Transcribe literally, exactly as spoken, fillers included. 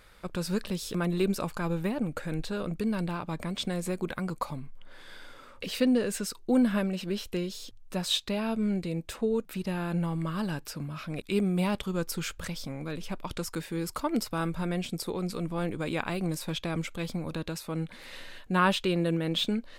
ob das wirklich meine Lebensaufgabe werden könnte und bin dann da aber ganz schnell sehr gut angekommen. Ich finde, es ist unheimlich wichtig, das Sterben, den Tod wieder normaler zu machen, eben mehr drüber zu sprechen, weil ich habe auch das Gefühl, es kommen zwar ein paar Menschen zu uns und wollen über ihr eigenes Versterben sprechen oder das von nahestehenden Menschen,